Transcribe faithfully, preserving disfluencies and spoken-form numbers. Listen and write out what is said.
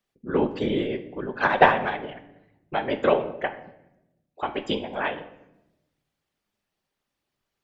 รูปที่คุณลูกค้าได้มาเนี่ยมันไม่ตรงกับความเป็นจริงอย่างไร